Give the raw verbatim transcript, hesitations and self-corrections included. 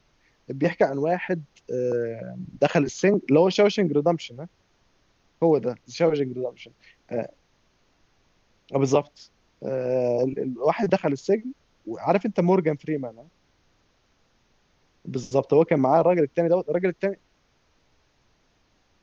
بيحكي عن واحد دخل السجن اللي هو شاوشنج ريدمبشن. هو ده شاوشنج ريدمبشن اه بالظبط. آه الواحد دخل السجن، وعارف انت مورجان فريمان؟ اه بالظبط، هو كان معاه الراجل التاني دوت. الراجل التاني